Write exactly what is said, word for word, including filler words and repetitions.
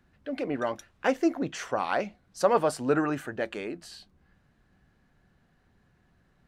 Don't get me wrong. I think we try. Some of us literally for decades.